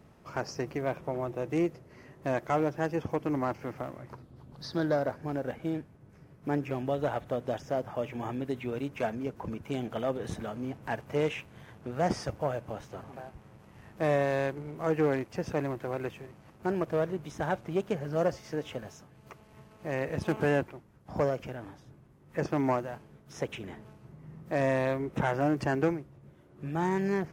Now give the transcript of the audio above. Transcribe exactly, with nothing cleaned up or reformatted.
خستگی وقت با ما دادید. قبل از هر چیز خودتون رو معرفی بفرمایید. بسم الله الرحمن الرحیم. من جانباز هفتاد درصد حاج محمد جوهری، جمعی کمیته انقلاب اسلامی ارتش و سپاه پاسداران. آقای جوهری چه سالی متولد شدید؟ من متولد بیست و هفت یک هزار و سیصد و چهل هستم. اسم پدرتون؟ خداکرم است. اسم مادر؟ سکینه. فرزند چندمی؟ من